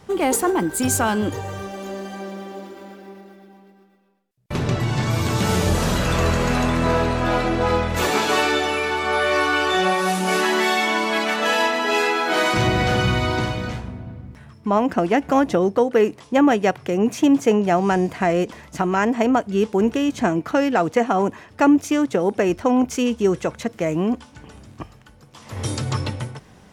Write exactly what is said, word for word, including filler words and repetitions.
嘅新聞資訊。網球一哥祖高域因為入境簽證有問題，尋晚喺墨爾本機場拘留之後，今朝早被通知要逐出境。